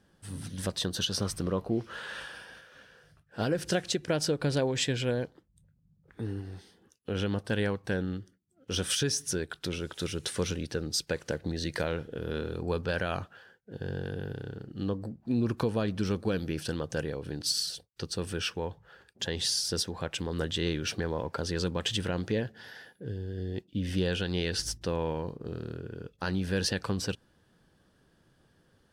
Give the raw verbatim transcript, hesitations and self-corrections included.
w dwa tysiące szesnastym roku. Ale w trakcie pracy okazało się, że, że materiał ten, że wszyscy, którzy, którzy tworzyli ten spektakl musical Webera, no, nurkowali dużo głębiej w ten materiał, więc to, co wyszło, część ze słuchaczy, mam nadzieję, już miała okazję zobaczyć w rampie i wie, że nie jest to ani wersja koncertowa,